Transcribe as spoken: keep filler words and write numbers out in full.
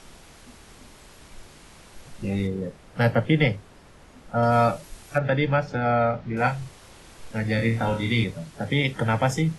Ya, ya, ya. Nah, tapi nih, uh, kan tadi Mas uh, bilang ngajarin tahun ini gitu. Tapi kenapa sih